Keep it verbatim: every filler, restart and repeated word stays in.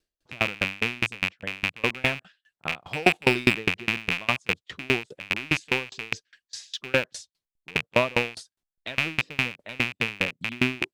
out an amazing training program. Uh, hopefully, they've given me lots of tools and resources, scripts, rebuttals, everything and anything that you